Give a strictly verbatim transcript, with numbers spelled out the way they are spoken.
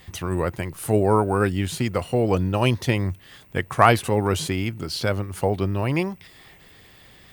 through, I think, four, where you see the whole anointing that Christ will receive, the sevenfold anointing.